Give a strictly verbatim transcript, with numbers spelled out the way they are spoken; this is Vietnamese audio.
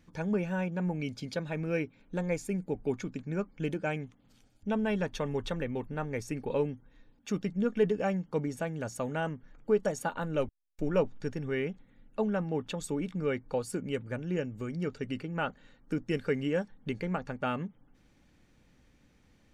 Tháng mười hai năm một nghìn chín trăm hai mươi là ngày sinh của cố Chủ tịch nước Lê Đức Anh. Năm nay là tròn một trăm lẻ một năm ngày sinh của ông. Chủ tịch nước Lê Đức Anh có bí danh là Sáu Nam, quê tại xã An Lộc, Phú Lộc, Thừa Thiên Huế. Ông là một trong số ít người có sự nghiệp gắn liền với nhiều thời kỳ cách mạng, từ tiền khởi nghĩa đến cách mạng tháng tám.